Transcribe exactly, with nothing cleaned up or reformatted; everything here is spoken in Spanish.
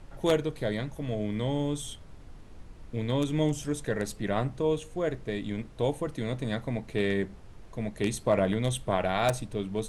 recuerdo que habían como unos unos monstruos que respiraban todos fuerte y un, todo fuerte y uno tenía como que como que dispararle unos parásitos. ¿Vos